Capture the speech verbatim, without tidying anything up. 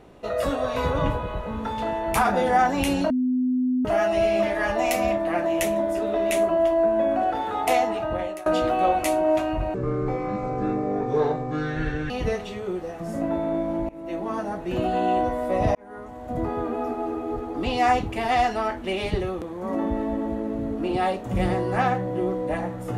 I'll be running, running, running, running to you. Anywhere that you go to. Be the Judas, if they wanna be the Pharaoh. Me, I cannot lay low. Me, I cannot do that.